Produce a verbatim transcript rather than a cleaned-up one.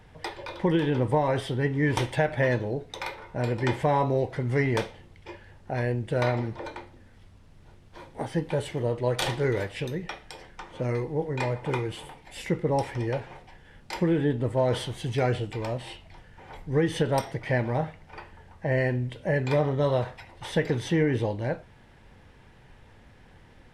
put it in a vise and then use a tap handle, and it'd be far more convenient. And um, I think that's what I'd like to do actually. So what we might do is strip it off here, put it in the vise that's adjacent to us, reset up the camera, and and run another second series on that.